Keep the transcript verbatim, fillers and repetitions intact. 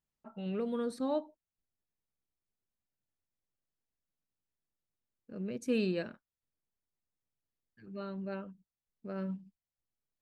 Lomonosov ở Mễ Trì ạ. Vâng, vâng, vâng.